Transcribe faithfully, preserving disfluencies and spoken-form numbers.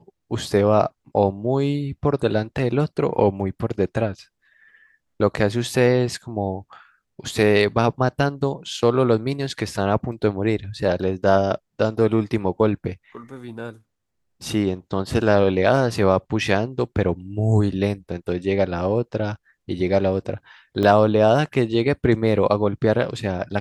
usted va o muy por delante del otro o muy por detrás. Lo que hace usted es como, usted va matando solo los minions que están a punto de morir, o sea, les da dando el último golpe. Golpe final. Sí, entonces la oleada se va pusheando, pero muy lento. Entonces llega la otra y llega la otra. La oleada que llegue primero a golpear, o sea, la